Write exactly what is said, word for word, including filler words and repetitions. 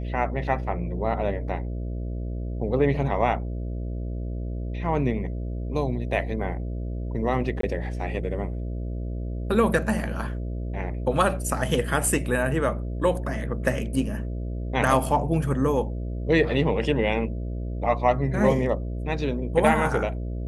คาดไม่คาดฝันหรือว่าอะไรต่างๆผมก็เลยมีคำถามว่าถ้าวันหนึ่งเนี่ยโลกมันจะแตกขึ้นมาคุณว่ามันจะเกิดจากสาเหตุอะไรได้บ้างถ้าโลกจะแตกเหรอ่ะผอ่ามว่าสาเหตุคลาสสิกเลยนะที่แบบโลกแตกแบบแตกจริงอ่ะดาวอ่าครับเคราะห์พุ่งชนโลกเฮ้ยอันนี้ผมก็คิดเหมือนกันดาวเคราะห์พิมพ์โลใช่กนี้แบบน่าจะเป็นไปได้เพราะว่า มากสุดแล้ว